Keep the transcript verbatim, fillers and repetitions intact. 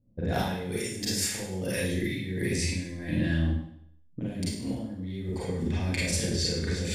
evaluate as full as your ear is hearing right now. But I didn't want to re-record the podcast episode because I